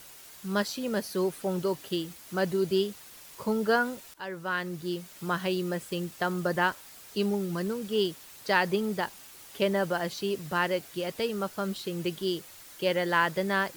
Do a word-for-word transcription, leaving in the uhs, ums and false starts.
ꯃꯁꯤꯃꯁꯨ ꯐꯣꯡꯗꯣꯛꯈꯤ ꯃꯗꯨꯗꯤ ꯈꯨꯡꯒꯪ ꯑꯔꯕꯥꯟꯒꯤ ꯃꯍꯩ ꯃꯁꯤꯡ ꯇꯝꯕꯗ ꯏꯃꯨꯡ ꯃꯅꯨꯡꯒꯤ ꯆꯥꯗꯤꯡꯗ ꯈꯦꯟꯅꯕ ꯑꯁꯤ ꯚꯥꯔꯠꯀꯤ ꯑꯇꯩ ꯃꯐꯝꯁꯤꯡꯗꯒꯤ ꯀꯦꯔꯥꯂꯥꯗꯅ